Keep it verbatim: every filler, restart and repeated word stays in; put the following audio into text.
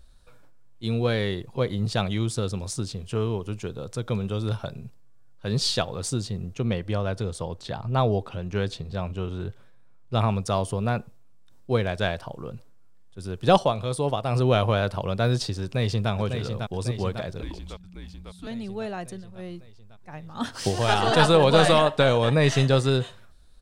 因为会影响 user 什么事情，所以我就觉得这根本就是很很小的事情，就没必要在这个时候加。那我可能就会倾向就是让他们知道说，那未来再来讨论，就是比较缓和说法，当然是未来会来讨论，但是其实内心当然会觉得我是不会改这个东西。所以你未来真的会改吗？不会啊，就是我就说，对我内心就是